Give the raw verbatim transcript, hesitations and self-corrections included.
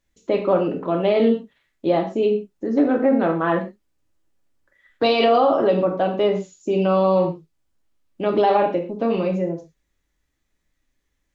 esté con, con él y así. Entonces yo creo que es normal. Pero lo importante es si no, no clavarte, justo como dices.